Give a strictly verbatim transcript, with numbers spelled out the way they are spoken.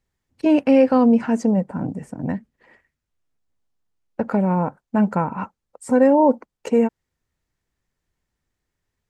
最近映画を見始めたんですよね。だから、なんか、あそれを契約